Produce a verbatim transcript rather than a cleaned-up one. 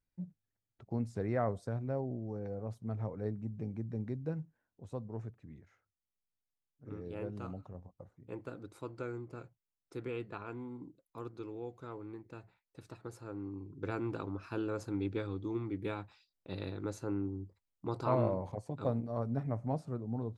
تكون سريعة وسهلة ورأس مالها قليل جدا جدا جدا قصاد بروفيت كبير. مم. آه، يعني ده اللي انت ممكن أفكر فيه. انت بتفضل انت تبعد عن ارض الواقع، وان انت تفتح مثلا براند او محل مثلا بيبيع هدوم، بيبيع آه مثلا مطعم اه خاصة او اه ان احنا في مصر الامور